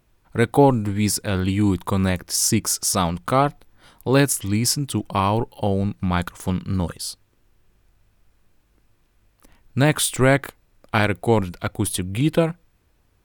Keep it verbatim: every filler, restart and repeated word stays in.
Recorded with a Lewitt Connect six sound card, let's listen to our own microphone noise. Next track, I recorded acoustic guitar,